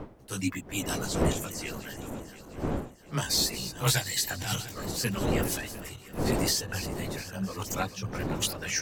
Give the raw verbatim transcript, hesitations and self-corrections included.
di pipì dalla soddisfazione. Ma sì, cosa resta d'altro se non gli affetti? Si disse Mary, girando lo straccio preposto da